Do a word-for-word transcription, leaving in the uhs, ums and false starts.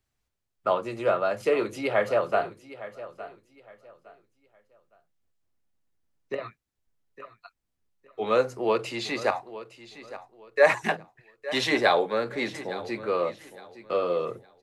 脑筋急转弯，先有鸡还是先有蛋？有鸡还是先有蛋？有鸡还是先有蛋？有鸡还是先有蛋？先有先有蛋。我们我提示一下，我提示一下，我提示一下，我们可以从这个呃